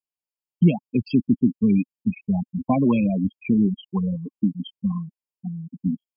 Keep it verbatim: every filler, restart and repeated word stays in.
Yeah, it's just it's a great distraction. By the way, I was curious where he was from, and he's